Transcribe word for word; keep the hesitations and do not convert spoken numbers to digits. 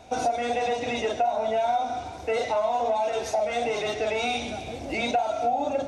ਸਮੇਂ ਦੇ ਵਿੱਚ ਵੀ ਜਿੱਤਾਂ ਹੋਈਆਂ ਤੇ ਆਉਣ ਵਾਲੇ ਸਮੇਂ ਦੇ ਵਿੱਚ ਵੀ ਜਿਹਦਾ ਪੂਰਨ